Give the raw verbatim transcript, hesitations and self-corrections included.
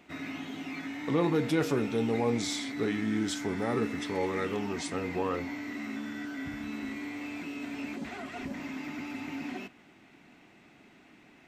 a little bit different than the ones that you use for matter control, and I don't understand why.